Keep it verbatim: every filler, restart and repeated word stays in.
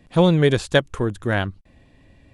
Helen made a step towards Graham.